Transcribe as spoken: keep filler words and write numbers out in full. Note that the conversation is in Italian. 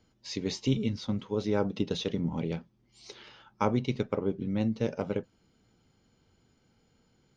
Si vestì in sontuosi abiti da cerimonia, abiti che probabilmente avrebbe